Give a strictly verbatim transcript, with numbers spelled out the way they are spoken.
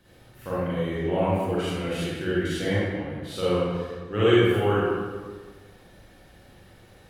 from a law enforcement or security standpoint. So really the Ford